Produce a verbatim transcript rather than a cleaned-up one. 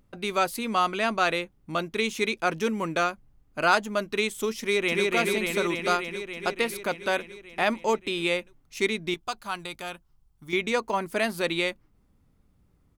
ਆਦਿਵਾਸੀ ਮਾਮਲਿਆਂ ਬਾਰੇ ਮੰਤਰੀ ਸ਼੍ਰੀ ਅਰਜੁਨ ਮੁੰਡਾ, ਰਾਜ ਮੰਤਰੀ ਸੁਸ਼੍ਰੀ ਰੇਣੂਕਾ ਸਿੰਘ ਸਰੂਤਾ ਅਤੇ ਸਕੱਤਰ ਐਮ ਓ ਟੀ ਏ ਸ਼੍ਰੀ ਦੀਪਕ ਖਾਂਡੇਕਰ ਵੀਡੀਓ ਕਾਨਫਰੰਸ ਜ਼ਰੀਏ